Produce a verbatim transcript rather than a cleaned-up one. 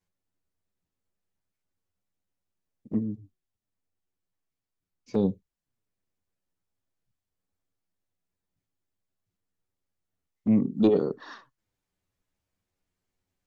Mm, sí, mm, de-